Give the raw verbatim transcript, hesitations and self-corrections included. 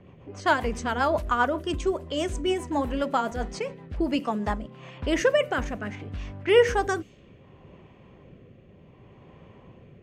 এছাড়াও আরও কিছু এসবিএস মডেলও পাওয়া যাচ্ছে খুবই কম দামে। এসবের পাশাপাশি ত্রিশ শতাংশ